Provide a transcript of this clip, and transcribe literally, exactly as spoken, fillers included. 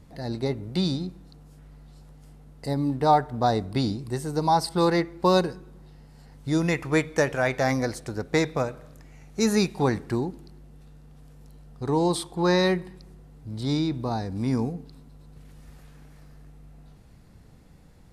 I will get d m dot by b. This is the mass flow rate per unit width at right angles to the paper, is equal to rho squared g by mu